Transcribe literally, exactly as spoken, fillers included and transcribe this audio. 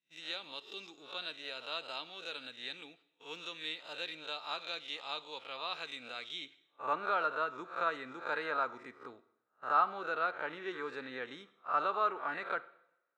ನದಿಯ ಮತ್ತೊಂದು ಉಪನದಿಯಾದ ದಾಮೋದರ ನದಿಯನ್ನು ಒಂದೊಮ್ಮೆ ಅದರಿಂದ ಆಗಾಗ್ಗೆ ಆಗುವ ಪ್ರವಾಹದಿಂದಾಗಿ ಬಂಗಾಳದ ದುಃಖ ಎಂದು ಕರೆಯಲಾಗುತ್ತಿತ್ತು. ದಾಮೋದರ ಕಣಿವೆ ಯೋಜನೆಯಡಿ ಹಲವಾರು ಅಣೆಕಟ್ಟು